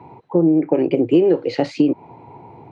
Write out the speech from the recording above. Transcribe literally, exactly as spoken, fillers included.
con, con el que entiendo que es así.